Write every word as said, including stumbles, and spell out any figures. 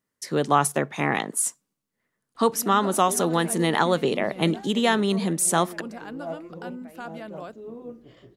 who had lost their parents. Hope's mom was also once in an elevator, and Idi Amin himself